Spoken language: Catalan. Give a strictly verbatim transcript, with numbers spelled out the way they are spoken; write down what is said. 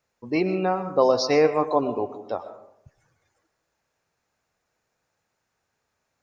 Digne de la seva conducta.